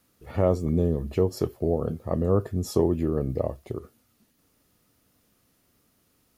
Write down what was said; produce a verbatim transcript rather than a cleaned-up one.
It has the name of Joseph Warren, American soldier and doctor.